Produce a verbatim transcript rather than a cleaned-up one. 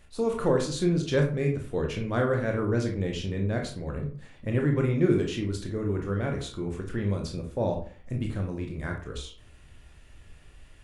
So of course, as soon as Jeff made the fortune, Myra had her resignation in next morning, and everybody knew that she was to go to a dramatic school for three months in the fall and become a leading actress.